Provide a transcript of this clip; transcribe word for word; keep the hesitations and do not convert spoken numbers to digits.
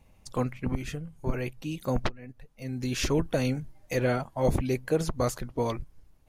His contributions were a key component in the Showtime era of Lakers basketball.